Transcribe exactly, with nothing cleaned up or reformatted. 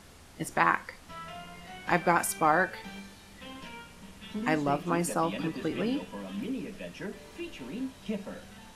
is back. I've got Spark. I love myself completely. For a mini adventure featuring Kipper.